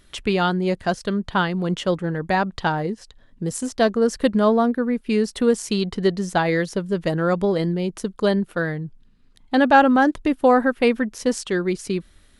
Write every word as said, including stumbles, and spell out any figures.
Beyond the accustomed time when children are baptized, Missus Douglas could no longer refuse to accede to the desires of the venerable inmates of Glenfern, and about a month before her favored sister received